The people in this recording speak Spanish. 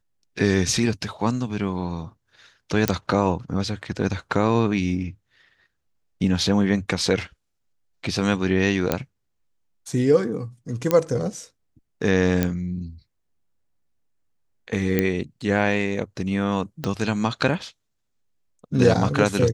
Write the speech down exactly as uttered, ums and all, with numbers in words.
Eh, sí, lo estoy jugando, pero estoy atascado. Me pasa que estoy atascado y, y no sé muy bien qué hacer. Quizás me podría ayudar. Sí, obvio. ¿En qué parte vas? Em, eh, ya he obtenido dos de las máscaras, de las Ya, máscaras de los